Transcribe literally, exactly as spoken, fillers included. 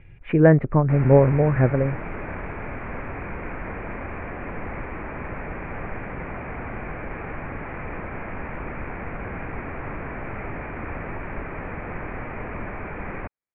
She leant upon him more and more heavily.